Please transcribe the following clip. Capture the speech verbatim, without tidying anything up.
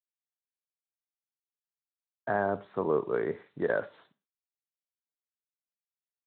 Absolutely. Yes.